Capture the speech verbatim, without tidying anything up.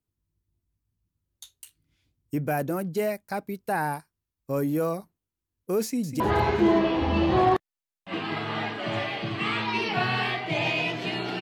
Ìbàdàn jẹ́ kápítà Ọ̀yọ́, ó sì jẹ́.